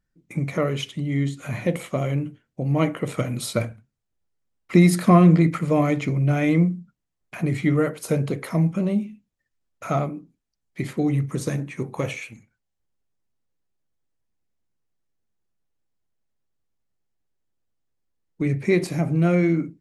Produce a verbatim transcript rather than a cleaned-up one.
encouraged to use a headphone or microphone set. Please kindly provide your name, and if you represent a company, um, before you present your question. We appear to have no